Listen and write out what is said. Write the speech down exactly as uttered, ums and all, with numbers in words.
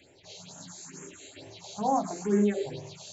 А, такой нету.